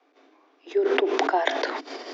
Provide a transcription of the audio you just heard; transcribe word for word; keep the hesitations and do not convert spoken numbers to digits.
ютуб карт